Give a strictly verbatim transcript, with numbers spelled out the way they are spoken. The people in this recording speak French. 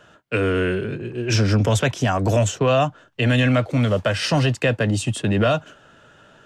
Euh, je, je ne pense pas qu'il y ait un grand soir. Emmanuel Macron ne va pas changer de cap à l'issue de ce débat.